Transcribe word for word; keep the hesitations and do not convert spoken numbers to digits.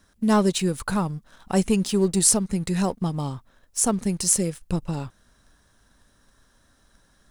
Now that you have come, I think you will do something to help Mama, something to save Papa.